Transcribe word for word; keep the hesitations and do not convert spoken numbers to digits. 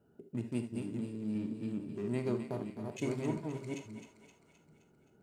difícil y, y tendría que buscar muchísimo, muchísimo.